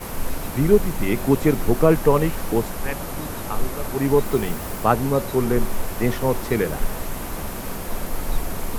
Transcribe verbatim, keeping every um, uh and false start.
বিরতিতে কোচের vocal tonic ও strategic হালকা পরিবর্তনে বাজিমাত করলেন দেশজ ছেলেরা।